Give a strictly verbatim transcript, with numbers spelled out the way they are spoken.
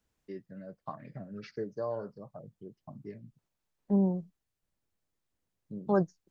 在那躺一躺就睡觉，就还是躺垫。嗯，嗯我